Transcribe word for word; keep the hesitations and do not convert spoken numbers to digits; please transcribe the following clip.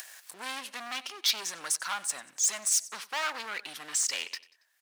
We've been making cheese in Wisconsin since before we were even a state.